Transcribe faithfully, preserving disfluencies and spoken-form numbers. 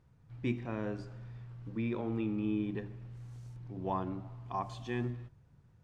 because we only need one oxygen